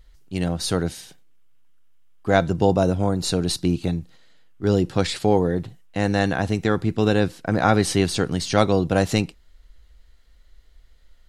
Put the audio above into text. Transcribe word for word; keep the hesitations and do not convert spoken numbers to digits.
you know, sort of grab the bull by the horns, so to speak, and really push forward. And then I think there were people that have, I mean, obviously have certainly struggled, but I think